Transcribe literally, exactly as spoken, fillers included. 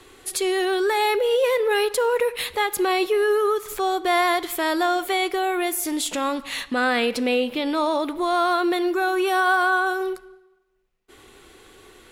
To lay me in right order, that my youthful bedfellow, vigorous and strong, might make an old woman grow young.